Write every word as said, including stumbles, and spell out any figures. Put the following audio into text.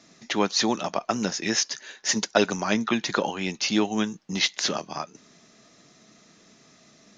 Situation aber anders ist, sind allgemeingültige Orientierungen nicht zu erwarten.